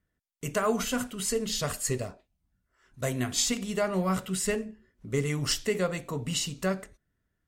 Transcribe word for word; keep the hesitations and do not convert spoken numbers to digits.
Eta ausartu zen sartzera. Baina segidan ohartu zen bere ustegabeko bisitak